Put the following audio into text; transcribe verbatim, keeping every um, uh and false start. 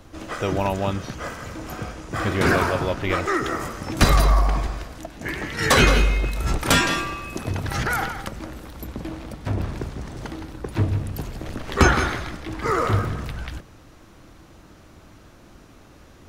the one-on-ones. Because you have to level up to get them.